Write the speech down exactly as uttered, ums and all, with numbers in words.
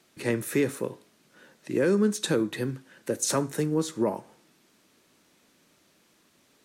He became fearful. The omens told him that something was wrong.